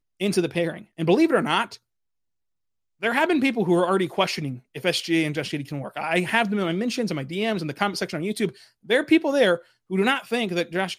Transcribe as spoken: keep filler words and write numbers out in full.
into the pairing. And believe it or not, there have been people who are already questioning if S G A and Josh Giddey can work. I have them in my mentions and my D Ms in the comment section on YouTube. There are people there who do not think that Josh